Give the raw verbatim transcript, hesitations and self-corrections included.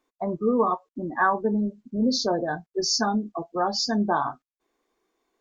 and grew up in Albany, Minnesota, the son of Russ and Barb.